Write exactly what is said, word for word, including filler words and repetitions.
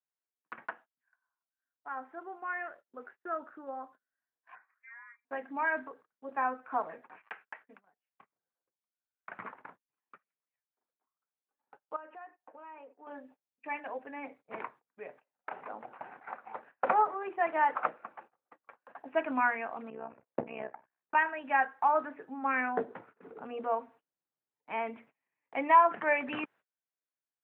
Wow, Super Mario looks so cool. Like Mario without colors. But I tried, when I was trying to open it, it ripped. So, well, at least I got a second Mario amiibo. I finally got all the Super Mario amiibo. And and now for these